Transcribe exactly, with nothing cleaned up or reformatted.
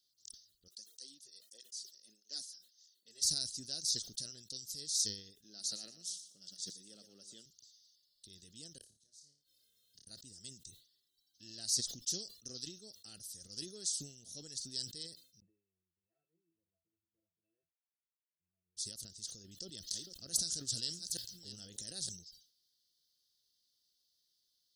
Los tenéis en Gaza. En esa ciudad se escucharon entonces eh, las alarmas con las que se pedía a la población que debían refugiarse rápidamente. Las escuchó Rodrigo Arce. Rodrigo es un joven estudiante de la Universidad Francisco de Vitoria. Ahora está en Jerusalén con una beca Erasmus.